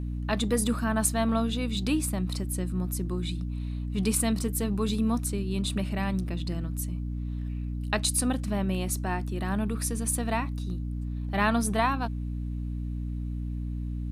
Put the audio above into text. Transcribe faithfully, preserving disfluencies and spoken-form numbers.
Ač bezduchá na svém loži, vždy jsem přece v moci boží. Vždy jsem přece v boží moci, jenž mě chrání každé noci. Ač co mrtvé mi je spáti, ráno duch se zase vrátí. Ráno zdráva